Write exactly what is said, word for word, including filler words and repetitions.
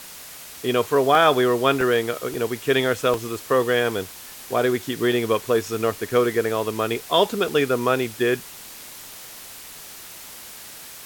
You know, for a while we were wondering, you know, we kidding ourselves with this program, and why do we keep reading about places in North Dakota getting all the money? Ultimately, the money did